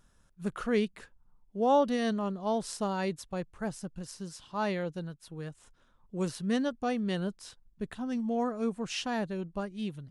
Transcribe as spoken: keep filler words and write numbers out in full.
The creek, walled in on all sides by precipices higher than its width, was minute by minute becoming more overshadowed by evening.